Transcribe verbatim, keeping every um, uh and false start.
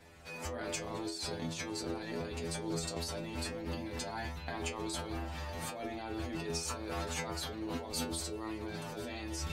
Andromed's turning shorter late, like it's all the stops I need to in a day. Andromed's when fighting over who gets the, the trucks when whilst we're still running the, the vans.